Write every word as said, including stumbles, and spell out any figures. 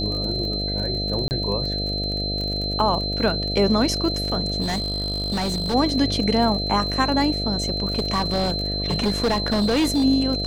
anos atrás, é um negócio. Ó, pronto, eu não escuto funk, né? Mas Bonde do Tigrão é a cara da infância, porque tava aquele Furacão dois mil,